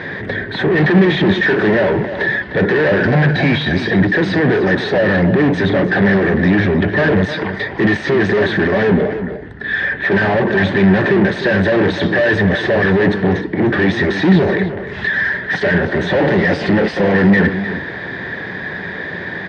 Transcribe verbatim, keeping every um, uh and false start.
So information is trickling out, but there are limitations, and because some of it, like slaughter and weights, is not coming out of the usual departments, it is seen as less reliable. For now, there's been nothing that stands out as surprising with slaughter weights both increasing seasonally. Steiner Consulting estimates slaughter near